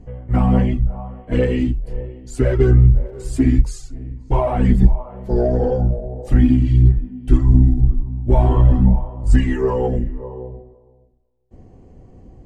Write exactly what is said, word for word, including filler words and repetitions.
nine, eight, seven, six, five, four, three, two, one, zero.